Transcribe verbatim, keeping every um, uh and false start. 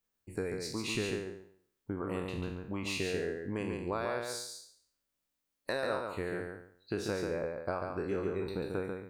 things. We shared, we were intimate, we shared many laughs, and I don't care to say that, uh, the ill intimate thing.